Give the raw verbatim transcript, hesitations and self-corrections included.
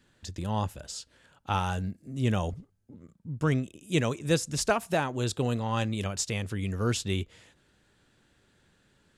to the office. Uh, you know, bring, you know, this, the stuff that was going on, you know, at Stanford University,